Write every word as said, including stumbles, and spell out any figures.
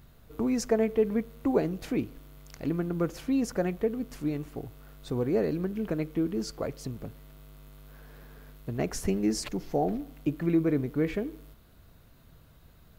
two is connected with two and three. Element number three is connected with three and four. So over here elemental connectivity is quite simple. The next thing is to form equilibrium equation.